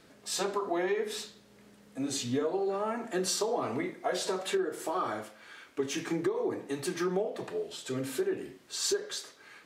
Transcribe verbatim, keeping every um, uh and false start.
separate waves in this yellow line, and so on. We, I stopped here at five, but you can go in integer multiples to infinity, sixth,